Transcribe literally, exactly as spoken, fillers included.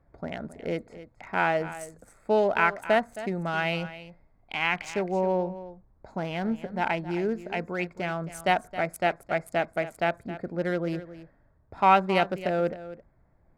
plans. It has full access to my actual plans that I use. I break down step by step by step by step. You could literally pause the episode,